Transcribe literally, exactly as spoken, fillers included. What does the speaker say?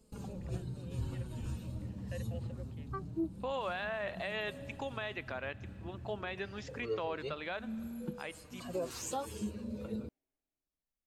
Série fala sobre o quê? Pô, é, é de comédia, cara. É tipo uma comédia no escritório, tá ligado? Aí tipo...